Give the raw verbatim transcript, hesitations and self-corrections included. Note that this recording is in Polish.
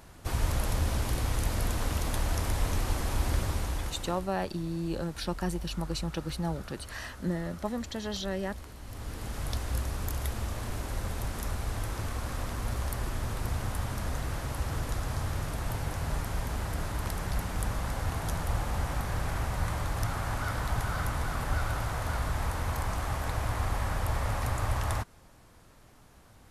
i przy okazji też mogę się czegoś nauczyć. Powiem szczerze, że ja